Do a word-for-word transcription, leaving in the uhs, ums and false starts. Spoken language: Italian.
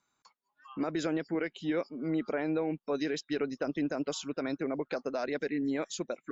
Ma bisogna pure ch'io mi prenda un po' di respiro di tanto in tanto, assolutamente una boccata d'aria per il mio superfluo.